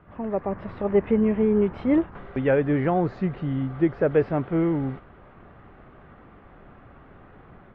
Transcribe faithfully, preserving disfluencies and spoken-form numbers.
On va partir sur des pénuries inutiles. Il y avait des gens aussi qui, dès que ça baisse un peu, ou